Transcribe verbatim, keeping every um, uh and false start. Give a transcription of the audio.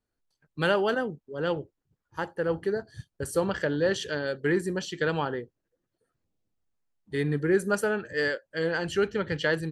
ما لو ولو ولو حتى لو كده، بس هو ما خلاش آه، بريز يمشي كلامه عليه. لان بريز مثلا، آه، آه، انشيلوتي ما كانش عايز